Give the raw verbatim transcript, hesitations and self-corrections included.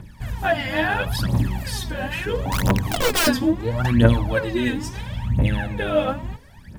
I have something special. You guys will want to know what it is. And, uh,